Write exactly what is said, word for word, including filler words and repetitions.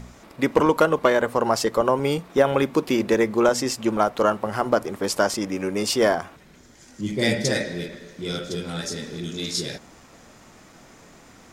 Diperlukan upaya reformasi ekonomi yang meliputi deregulasi sejumlah aturan penghambat investasi di Indonesia. You can check with your journalist in Indonesia.